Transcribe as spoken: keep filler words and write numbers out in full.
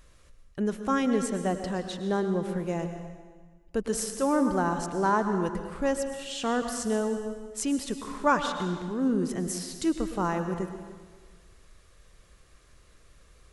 And the fineness of that touch none will forget. But the storm blast, laden with crisp, sharp snow, seems to crush and bruise and stupefy with its